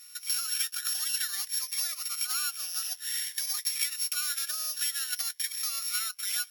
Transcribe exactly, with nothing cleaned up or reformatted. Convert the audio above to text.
until you get the cleaner up. So play with the throttle a little, and once you get it started, oh, leave it at about two thousand R P M.